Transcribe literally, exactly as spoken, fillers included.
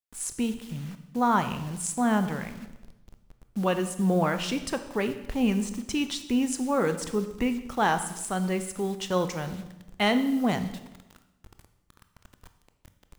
speaking, lying, and slandering. What is more, she took great pains to teach these words to a big class of Sunday school children, and went